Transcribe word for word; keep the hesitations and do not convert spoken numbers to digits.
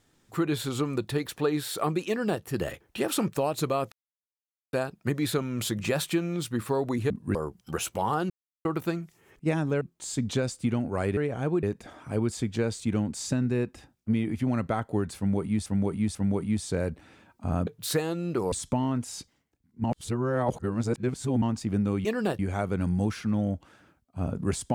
criticism that takes place on the internet today. Do you have some thoughts about that? Maybe some suggestions before we hit or respond, sort of thing? Yeah, I would suggest you don't write it. I would it. I would suggest you don't send it. I mean, if you want to backwards from what you from what you from what you said, uh, send or response. Even though you internet you have an emotional uh, response.